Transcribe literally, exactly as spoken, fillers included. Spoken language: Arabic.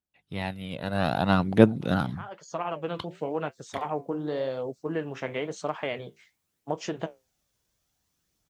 يعني أنا أنا بجد يعني أنا حقك الصراحة، ربنا يكون في عونك الصراحة، وكل وكل المشجعين الصراحة يعني. ماتش انتهى